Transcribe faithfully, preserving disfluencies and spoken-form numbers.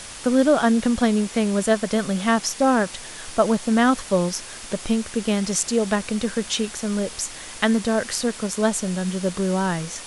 The little uncomplaining thing was evidently half-starved, but with the mouthfuls, the pink began to steal back into her cheeks and lips, and the dark circles lessened under the blue eyes.